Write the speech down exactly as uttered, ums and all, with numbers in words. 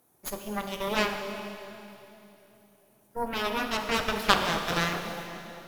สุพิมณีรู้ยังรู้ไหมว่าเขากลายเป็นสัตว์หายไปแล้ว